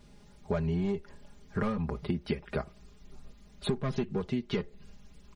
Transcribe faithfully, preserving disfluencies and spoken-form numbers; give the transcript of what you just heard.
วันนี้เริ่มบทที่เจ็ดกับสุภาษิตบทที่เจ็ด